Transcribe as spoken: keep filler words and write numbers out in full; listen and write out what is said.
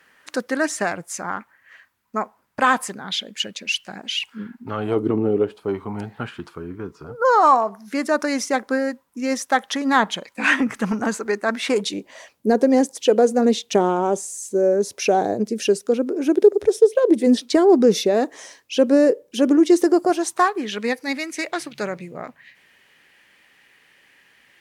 To tyle serca, no pracy naszej przecież też. No i ogromną ilość twoich umiejętności, twojej wiedzy. No, wiedza to jest jakby, jest tak czy inaczej, tak? To ona sobie tam siedzi. Natomiast trzeba znaleźć czas, sprzęt i wszystko, żeby, żeby to po prostu zrobić. Więc chciałoby się, żeby, żeby ludzie z tego korzystali, żeby jak najwięcej osób to robiło.